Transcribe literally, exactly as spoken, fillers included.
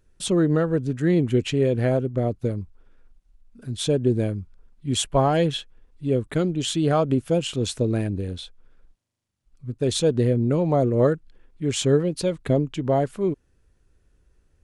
also remembered the dreams which he had had about them, and said to them, "You spies, you have come to see how defenseless the land is." But they said to him, "No, my lord, your servants have come to buy food."